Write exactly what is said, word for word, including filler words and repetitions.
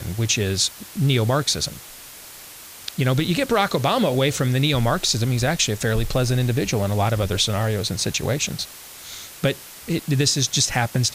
which is neo-Marxism. You know, but you get Barack Obama away from the neo-Marxism, he's actually a fairly pleasant individual in a lot of other scenarios and situations. But it, this is just happens